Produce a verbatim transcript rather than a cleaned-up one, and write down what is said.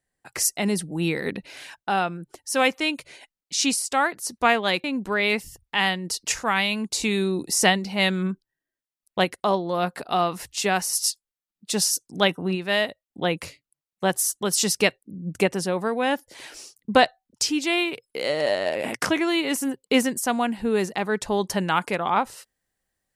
and is weird. Um, so I think she starts by like Braith and trying to send him like a look of just just like leave it, like let's let's just get get this over with. But T J uh, clearly isn't isn't someone who is ever told to knock it off.